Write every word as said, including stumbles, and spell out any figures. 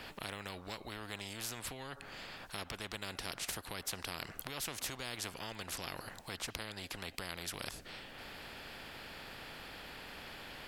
I don't know what we were going to use them for, uh, but they've been untouched for quite some time. We also have two bags of almond flour, which apparently you can make brownies with.